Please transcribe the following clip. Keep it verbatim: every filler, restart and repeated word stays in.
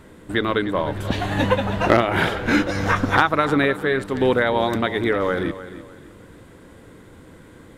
if you're not involved. uh, half a dozen airfares to Lord Howe Island, make a hero out of you.